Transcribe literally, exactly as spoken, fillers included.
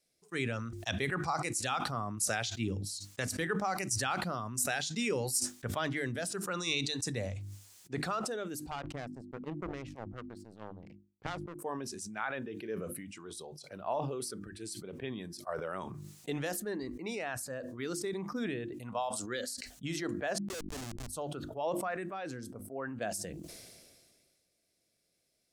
freedom at biggerpockets.com slash deals. That's biggerpockets.com slash deals to find your investor-friendly agent today. The content of this podcast is for informational purposes only. Past performance is not indicative of future results, and all host and participant opinions are their own. Investment in any asset, real estate included, involves risk. Use your best judgment and consult with qualified advisors before investing.